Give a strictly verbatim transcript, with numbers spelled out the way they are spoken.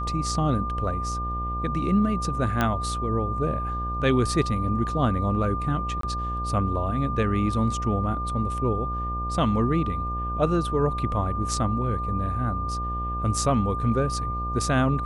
empty, silent place, yet the inmates of the house were all there. They were sitting and reclining on low couches, some lying at their ease on straw mats on the floor, some were reading, others were occupied with some work in their hands, and some were conversing. The sound